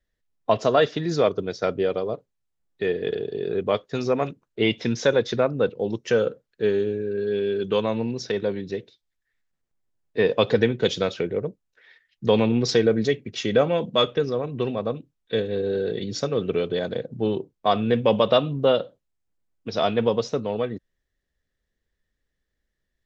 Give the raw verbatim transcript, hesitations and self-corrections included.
Atalay Filiz vardı mesela bir aralar. E, baktığın zaman eğitimsel açıdan da oldukça e, donanımlı sayılabilecek, e, akademik açıdan söylüyorum. Donanımlı sayılabilecek bir kişiydi ama baktığın zaman durmadan e, insan öldürüyordu yani. Bu anne babadan da, mesela anne babası da normal